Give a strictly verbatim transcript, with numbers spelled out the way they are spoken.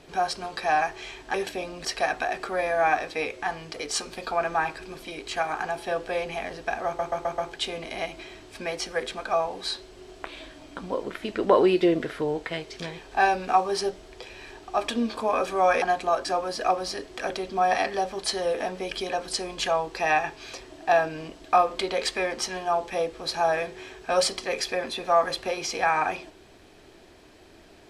personal care. I think to get a better career out of it, and it's something I want to make of my future, and I feel being here is a better opportunity for me to reach my goals. And what would you, what were you doing before Katie May? Um, I was a I've done quite a variety, and I'd like to, I was I was I did my level two M V Q level two in childcare. Um, I did experience in an old people's home. I also did experience with R S P C A.